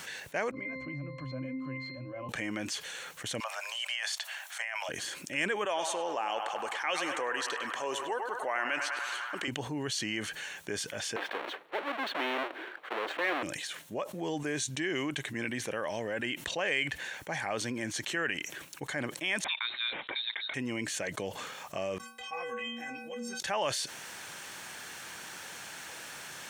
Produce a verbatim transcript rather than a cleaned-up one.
That would mean a three hundred percent increase in rental payments for some of the neediest families. And it would also allow public housing authorities to impose work requirements on people who receive this assistance. What would this mean for those families? What will this do to communities that are already plagued by housing insecurity? What kind of answer is this continuing cycle of poverty? And what does this tell us